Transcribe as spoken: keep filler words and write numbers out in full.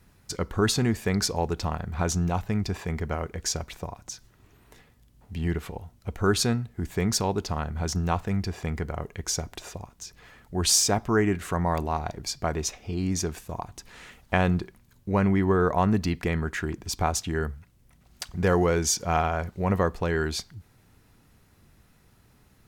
A person who thinks all the time has nothing to think about except thoughts. Beautiful. A person who thinks all the time has nothing to think about except thoughts. We're separated from our lives by this haze of thought. And when we were on the Deep Game retreat this past year, there was uh, one of our players